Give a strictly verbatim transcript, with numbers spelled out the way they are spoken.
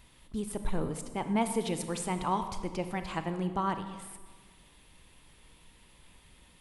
be supposed that messages were sent off to the different heavenly bodies.